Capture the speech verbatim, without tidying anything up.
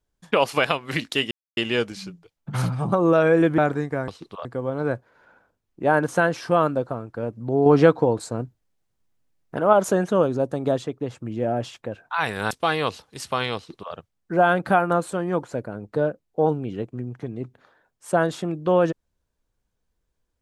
olmayan bir ülke ge- geliyordu şimdi. Vallahi öyle bir verdin kanka, Nasıl kanka bana da. Yani sen şu anda kanka boğacak olsan. Yani varsayımsal olarak zaten gerçekleşmeyeceği aşikar. Aynen. İspanyol. İspanyol duvarım. Reenkarnasyon yoksa kanka olmayacak, mümkün değil. Sen şimdi doğacaksın.